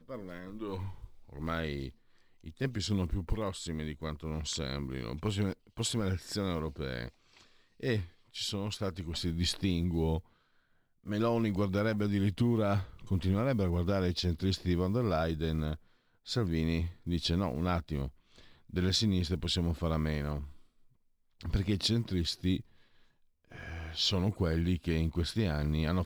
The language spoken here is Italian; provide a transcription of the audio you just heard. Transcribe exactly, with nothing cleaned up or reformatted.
parlando, ormai i tempi sono più prossimi di quanto non sembrino. Prossime, prossime elezioni europee e ci sono stati questi distinguo. Meloni guarderebbe addirittura, continuerebbe a guardare i centristi di von der Leyen. Salvini dice no, un attimo, delle sinistre possiamo fare a meno, perché i centristi eh, sono quelli che in questi anni hanno